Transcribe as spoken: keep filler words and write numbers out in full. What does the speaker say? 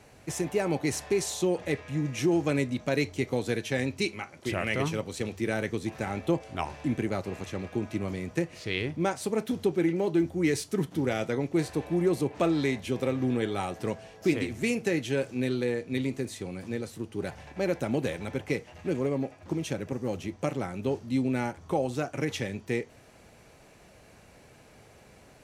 E sentiamo che spesso è più giovane di parecchie cose recenti, ma qui certo. non è che ce la possiamo tirare così tanto, no. In privato lo facciamo continuamente, sì. ma soprattutto per il modo in cui è strutturata, con questo curioso palleggio tra l'uno e l'altro. Quindi sì. vintage nelle, nell'intenzione, nella struttura, ma in realtà moderna, perché noi volevamo cominciare proprio oggi parlando di una cosa recente